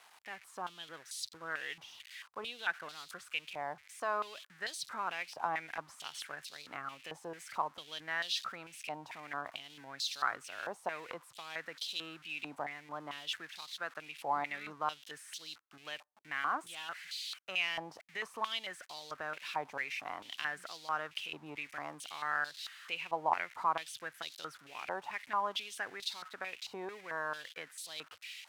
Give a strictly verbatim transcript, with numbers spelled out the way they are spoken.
That's uh, my little splurge. What do you got going on for skincare? So this product I'm obsessed with right now. This is called the Laneige Cream Skin Toner and Moisturizer. So it's by the K-Beauty brand Laneige. We've talked about them before. I know you love this sleep lip mask. Yep. And this line is all about hydration, as a lot of K-Beauty brands are. They have a lot of products with like those water technologies that we've talked about too, where it's like